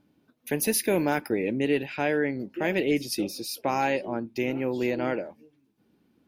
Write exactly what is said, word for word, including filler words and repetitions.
Francisco Macri admitted hiring private agencies to spy on Daniel Leonardo.